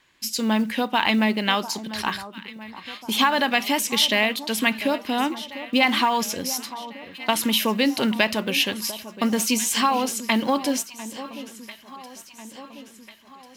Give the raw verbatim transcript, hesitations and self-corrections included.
zu meinem Körper einmal genau zu betrachten. Ich habe dabei festgestellt, dass mein Körper wie ein Haus ist, was mich vor Wind und Wetter beschützt und dass dieses Haus ein Ort ist,